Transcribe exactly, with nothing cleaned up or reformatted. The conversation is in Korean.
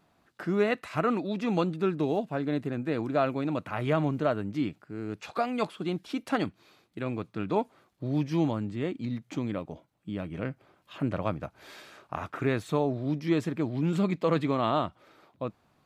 그 외에 다른 우주 먼지들도 발견이 되는데 우리가 알고 있는 뭐 다이아몬드라든지 그 초강력 소재인 티타늄 이런 것들도 우주 먼지의 일종이라고 이야기를 한다고 합니다. 아, 그래서 우주에서 이렇게 운석이 떨어지거나